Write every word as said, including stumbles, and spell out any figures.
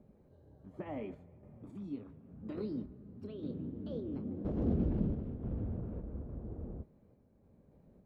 Vijf, vier, drie, twee, één.